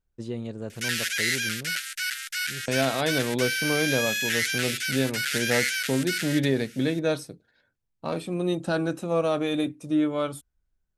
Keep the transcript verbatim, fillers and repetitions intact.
Gideceğin yer zaten on dakika yürüdün mü? Ya aynen, ulaşım öyle bak. Ulaşımda bir şey diyemem. Şehir açık olduğu için yürüyerek bile gidersin. Abi şimdi bunun interneti var abi, elektriği var,